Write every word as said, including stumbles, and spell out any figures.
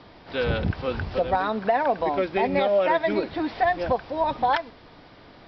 uh, for, for the round marrow bone. Because they and know they're seventy-two cents yeah. for four or five